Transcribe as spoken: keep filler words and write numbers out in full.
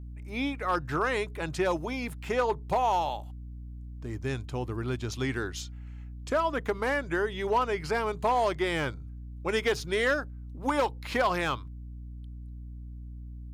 eat or drink until we've killed Paul." They then told the religious leaders, "Tell the commander you want to examine Paul again. When he gets near, we'll kill him."